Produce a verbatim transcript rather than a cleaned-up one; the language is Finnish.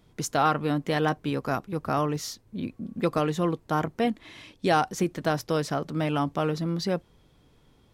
kriittistä arviointia läpi, joka, joka, olisi, joka olisi ollut tarpeen. Ja sitten taas toisaalta meillä on paljon semmoisia